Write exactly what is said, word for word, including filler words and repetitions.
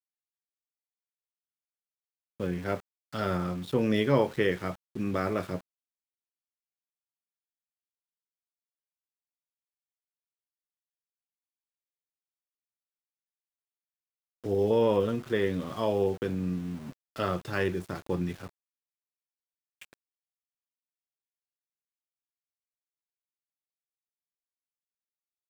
สวัสดีครับอ่าช่วงนี้ก็โอเคครับคุณบาสล่ะครับโอ้เรื่องเพลงเหรอเอาเป็นเอ่อไทยหรือสากลดีครับ